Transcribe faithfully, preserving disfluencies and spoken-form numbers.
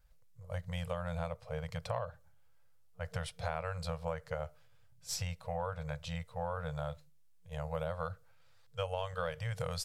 like me learning how to play the guitar. Like there's patterns of like a C chord and a G chord and a, you know, whatever. The longer I do those,